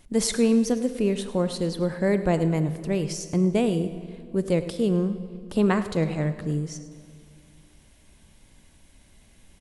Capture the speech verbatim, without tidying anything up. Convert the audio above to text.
The screams of the fierce horses were heard by the men of Thrace, and they, with their king, came after Heracles.